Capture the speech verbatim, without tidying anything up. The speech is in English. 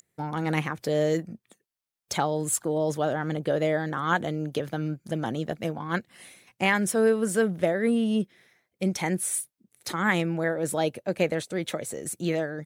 long, and I have to tell schools whether I'm going to go there or not and give them the money that they want. And so it was a very intense time where it was like, okay, there's three choices. Either